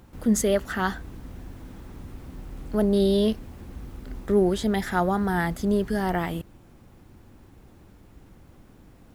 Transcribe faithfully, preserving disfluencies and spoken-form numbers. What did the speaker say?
คุณเซฟคะวันนี้รู้ใช่ไหมคะว่ามาที่นี่เพื่ออะไร